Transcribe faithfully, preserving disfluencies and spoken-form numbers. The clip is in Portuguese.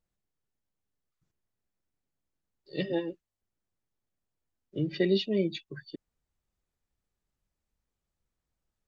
É, infelizmente, porque